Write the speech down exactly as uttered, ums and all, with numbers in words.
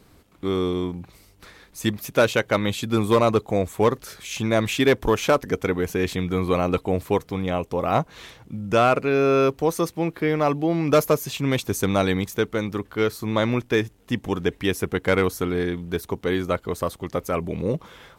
uh, simțit așa că am ieșit din zona de confort și ne-am și reproșat că trebuie să ieșim din zona de confort unii altora, dar uh, pot să spun că e un album, de asta se și numește Semnale Mixte, pentru că sunt mai multe tipuri de piese pe care o să le descoperiți dacă o să ascultați albumul.